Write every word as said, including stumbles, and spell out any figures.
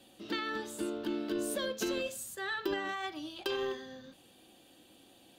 mouse, so chase somebody else.